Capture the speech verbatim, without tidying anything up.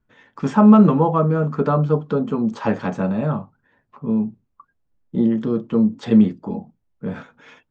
그 산만 넘어가면 그 다음서부터는 좀 잘 가잖아요. 그 일도 좀 재미있고. 예.